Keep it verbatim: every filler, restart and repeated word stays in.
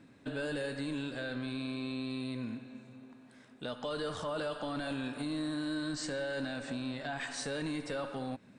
البلد الأمين لقد خلقنا الإنسان في أحسن تقويم